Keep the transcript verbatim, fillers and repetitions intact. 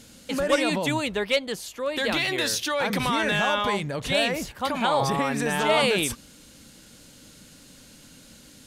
What are you doing? They're getting destroyed They're down getting here. destroyed. I'm come on now. helping, okay? James, come, come help. On. James is James.